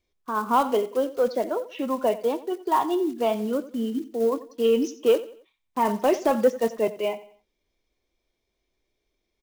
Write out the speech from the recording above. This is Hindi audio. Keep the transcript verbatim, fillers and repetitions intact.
हाँ हाँ बिल्कुल, तो चलो शुरू करते हैं। फिर planning, venue, theme, food, games, gift, hamper सब डिस्कस करते हैं।